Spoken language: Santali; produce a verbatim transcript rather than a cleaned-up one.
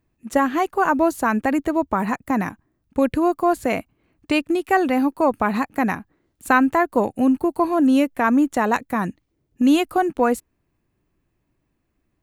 ᱡᱟᱦᱟᱸᱭ ᱠᱚ ᱟᱵᱚ ᱥᱟᱱᱛᱟᱲᱤ ᱛᱮᱵᱚ ᱯᱟᱲᱦᱟᱜ ᱠᱟᱱᱟ, ᱯᱟᱹᱴᱷᱣᱟᱹ ᱠᱚ ᱥᱮ ᱴᱮᱠᱱᱤᱠᱮᱞ ᱨᱮᱦᱚᱸ ᱠᱚ ᱯᱟᱲᱦᱟᱜ ᱠᱟᱱᱟ ᱥᱟᱱᱛᱟᱲ ᱠᱚ ᱩᱱᱠᱩ ᱠᱚᱦᱚᱸ ᱱᱤᱭᱟᱹ ᱠᱟᱹᱢᱤ ᱪᱟᱞᱟᱜ ᱠᱟᱱ ᱱᱤᱭᱟᱹ ᱠᱷᱚᱱ ᱯᱚᱭᱥᱟ